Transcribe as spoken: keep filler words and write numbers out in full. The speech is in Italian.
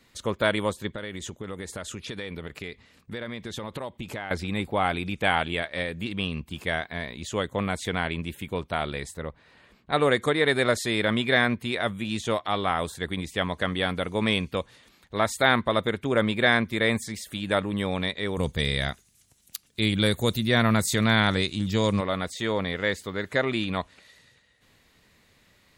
ascoltare i vostri pareri su quello che sta succedendo, perché veramente sono troppi casi nei quali l'Italia eh, dimentica eh, i suoi connazionali in difficoltà all'estero. Allora, il Corriere della Sera, migranti, avviso all'Austria, quindi stiamo cambiando argomento. La Stampa, l'apertura migranti, Renzi sfida l'Unione Europea. Il Quotidiano Nazionale, Il Giorno, La Nazione, Il Resto del Carlino.